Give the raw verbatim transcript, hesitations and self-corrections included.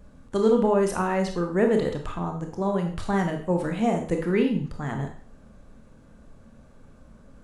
The little boy's eyes were riveted upon the glowing planet overhead, the green planet.